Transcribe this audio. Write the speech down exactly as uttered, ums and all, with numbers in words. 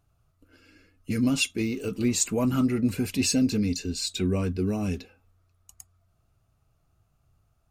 You must be at least one hundred fifty centimeters to ride the ride.